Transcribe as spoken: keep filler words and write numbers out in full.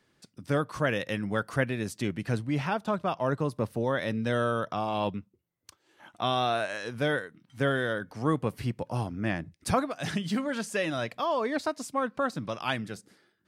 their credit and where credit is due, because we have talked about articles before, and their um uh their their group of people. Oh man, talk about you were just saying like, oh, you're such a smart person, but I'm just